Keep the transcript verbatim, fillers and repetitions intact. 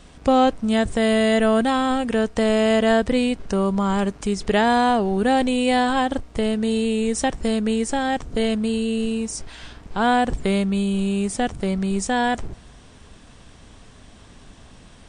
Potniatheron agrotera brito martis braurania Artemis, Artemis, Artemis, Artemis, Artemis, Artemis.